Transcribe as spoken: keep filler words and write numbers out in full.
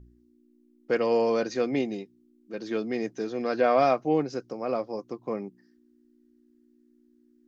pero versión mini, versión mini, entonces uno allá va, pum, se toma la foto con,